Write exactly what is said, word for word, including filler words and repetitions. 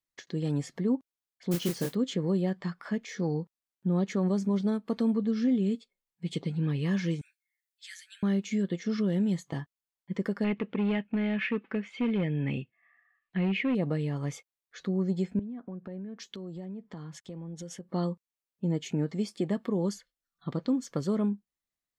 что я не сплю, случится то, чего я так хочу, но о чем, возможно, потом буду жалеть, ведь это не моя жизнь. Я занимаю чье-то чужое место. Это какая-то приятная ошибка Вселенной. А еще я боялась, что, увидев меня, он поймет, что я не та, с кем он засыпал, и начнет вести допрос, а потом с позором